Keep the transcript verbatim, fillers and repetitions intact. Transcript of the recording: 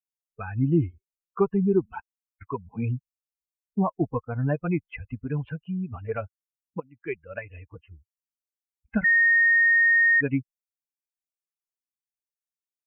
पानीले कतै मेरो भातको भुइँ वा उपकरणलाई पनि क्षति पुर्याउँछ कि भनेर म निकै डराइरहेको छु। तर गरी